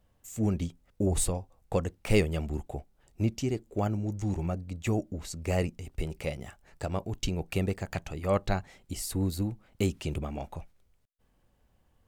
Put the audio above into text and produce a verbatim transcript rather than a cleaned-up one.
fundi, uso kod keyo nyamburko. Nitiere kwan mudhuro mag jo us gari e piny Kenya, kama oting'o kembe kaka Toyota, Isuzu e kind mamoko.